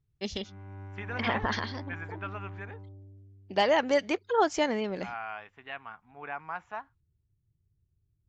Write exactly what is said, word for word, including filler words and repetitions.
¿Sí te lo quieres? ¿Necesitas las opciones? Dale, dame- dime las opciones, dímele. Ah, se llama Muramasa,